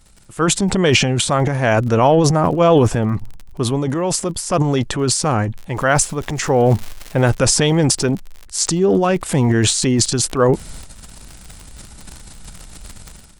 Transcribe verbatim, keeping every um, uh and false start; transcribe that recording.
The first intimation Usanga had that all was not well with him was when the girl slipped suddenly to his side and grasped the control, and at the same instant, steel-like fingers seized his throat.